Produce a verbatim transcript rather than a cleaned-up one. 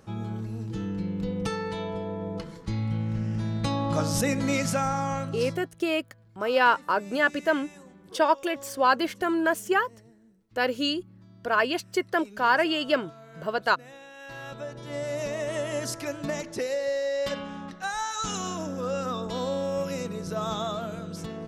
एतत् केक् मया आज्ञापितं चाक्लेट् स्वादिष्टं न स्यात् तर्हि प्रायश्चित्तं कारयेयं भवता।